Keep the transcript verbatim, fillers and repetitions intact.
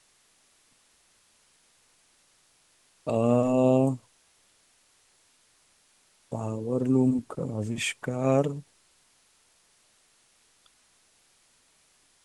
power loom का आविष्कार